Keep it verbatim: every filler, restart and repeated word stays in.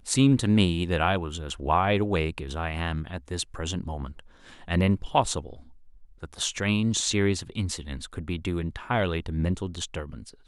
seemed to me that I was as wide awake as I am at this present moment, and impossible that the strange series of incidents could be due entirely to mental disturbances.